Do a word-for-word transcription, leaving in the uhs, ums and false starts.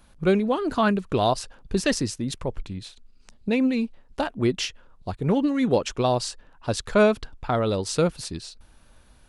But only one kind of glass possesses these properties, namely that which, like an ordinary watch glass, has curved parallel surfaces.